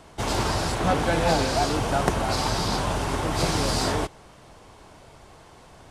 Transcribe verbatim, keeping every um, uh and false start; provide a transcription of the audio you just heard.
Not gonna have it.